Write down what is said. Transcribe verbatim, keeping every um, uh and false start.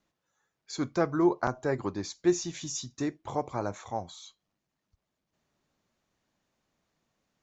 Ce tableau intègre des spécificités propres à la France.